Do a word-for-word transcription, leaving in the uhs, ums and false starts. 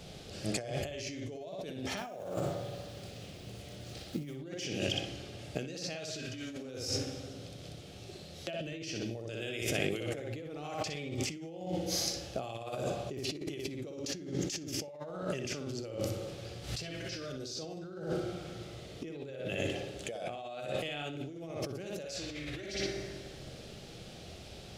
Okay? As you go up in power, you richen it. And this has to do with detonation more than anything. We've got a given octane fuel. Uh, if you if you go too too far in terms of temperature in the cylinder, it'll detonate. Got it. Uh, and we want to prevent that, so we enrich it.